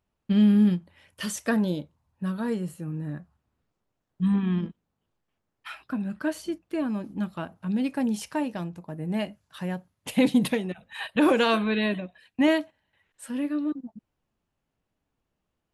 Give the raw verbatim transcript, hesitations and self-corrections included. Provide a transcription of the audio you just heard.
うんうん。確かに長いですよね。うん。なんか昔ってあの、なんかアメリカ西海岸とかでね、流行ってみたいな、ローラーブレード。ね。それがまだ